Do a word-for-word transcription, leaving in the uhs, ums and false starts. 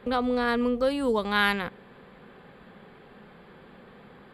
ทำงานมึงก็อยู่กับงานอ่ะ